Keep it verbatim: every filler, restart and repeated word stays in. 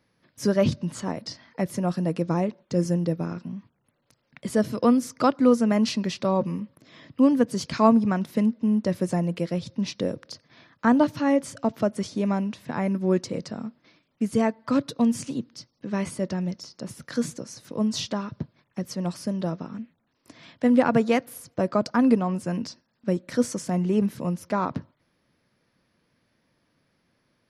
zur rechten Zeit, als sie noch in der Gewalt der Sünde waren. Ist er für uns gottlose Menschen gestorben? Nun wird sich kaum jemand finden, der für seine Gerechten stirbt. Andernfalls opfert sich jemand für einen Wohltäter. Wie sehr Gott uns liebt, beweist er damit, dass Christus für uns starb, als wir noch Sünder waren. Wenn wir aber jetzt bei Gott angenommen sind, weil Christus sein Leben für uns gab,